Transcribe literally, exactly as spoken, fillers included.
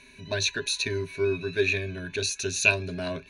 my scripts to for revision or just to sound them out.